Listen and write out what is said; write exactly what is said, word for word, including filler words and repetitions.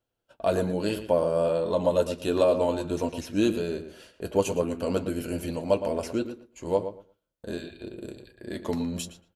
allait mourir par euh, la maladie qu'elle a dans les deux ans qui suivent, et, et toi, tu vas lui permettre de vivre une vie normale par la suite, tu vois. Et, et- et comme